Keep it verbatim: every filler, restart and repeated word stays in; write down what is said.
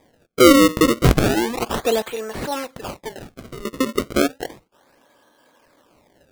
Ställa till med så mycket.